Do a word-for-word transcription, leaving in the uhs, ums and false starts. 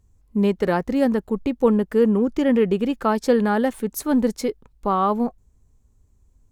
நேத்து ராத்திரி அந்த குட்டிப் பொண்ணுக்கு நூத்தி ரெண்டு டிகிரி காய்ச்சல்னால ஃபிட்ஸ் வந்துருச்சு, பாவம்.